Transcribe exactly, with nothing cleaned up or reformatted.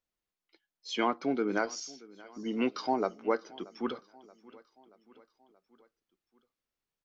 Sur un ton de menace, lui montrant la boîte de poudre.